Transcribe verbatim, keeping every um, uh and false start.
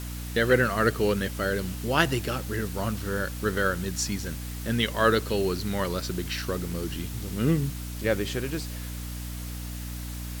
Yeah, I read an article and they fired him. Why they got rid of Ron Rivera mid-season. And the article was more or less a big shrug emoji. Mm. Yeah, they should have just...